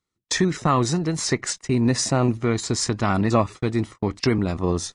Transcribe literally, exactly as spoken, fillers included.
two thousand sixteen Nissan Versa sedan is offered in four trim levels.